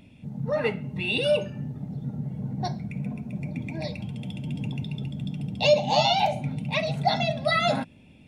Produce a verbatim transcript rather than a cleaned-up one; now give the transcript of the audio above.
Would it be? It is! And he's coming right!